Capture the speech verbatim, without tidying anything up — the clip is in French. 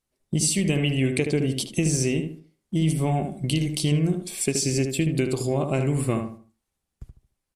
Issu d'un milieu catholique aisé, Ivan Guilkine fait ses études de droit à Louvain.